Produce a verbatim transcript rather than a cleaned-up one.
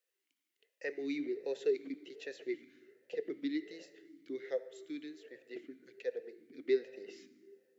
M O E will also equip teachers with capabilities to help students with different academic abilities.